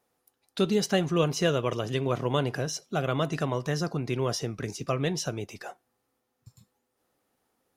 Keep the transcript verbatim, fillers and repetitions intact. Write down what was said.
Tot i estar influenciada per les llengües romàniques, la gramàtica maltesa continua sent principalment semítica.